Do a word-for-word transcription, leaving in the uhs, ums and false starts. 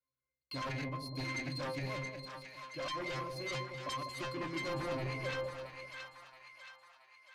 کیا یہ بس دہلی جا کے ہے؟ کیا وہ یہاں سے پانچ سو کلو میٹر دور ہے؟